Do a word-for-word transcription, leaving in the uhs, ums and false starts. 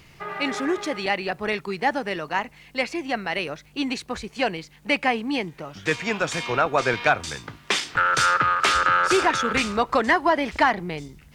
En su lucha diaria por el cuidado del hogar, le asedian mareos, indisposiciones, decaimientos. Defiéndase con Agua del Carmen. Siga su ritmo con Agua del Carmen.